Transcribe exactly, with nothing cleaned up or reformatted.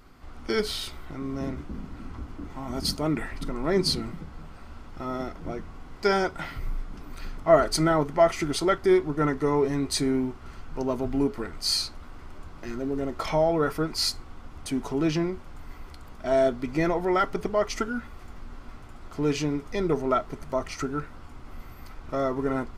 this, and then, oh, that's thunder. It's going to rain soon. Uh, like that. Alright, so now with the box trigger selected, we're going to go into the level blueprints. And then we're going to call reference to collision, add begin overlap with the box trigger, collision end overlap with the box trigger. Uh, we're going to